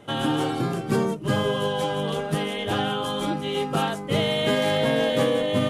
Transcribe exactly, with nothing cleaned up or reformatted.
morrerá onde bater.